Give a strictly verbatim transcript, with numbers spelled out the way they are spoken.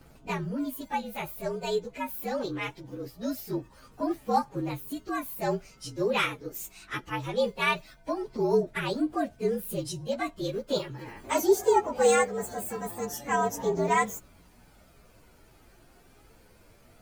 da municipalização da educação em Mato Grosso do Sul, com foco na situação de Dourados. A parlamentar pontuou a importância de debater o tema. A gente tem acompanhado uma situação bastante caótica em Dourados.